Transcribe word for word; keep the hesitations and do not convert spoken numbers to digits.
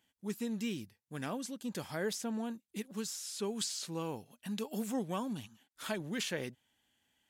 With Indeed, when I was looking to hire someone, it was so slow and overwhelming. I wish I had...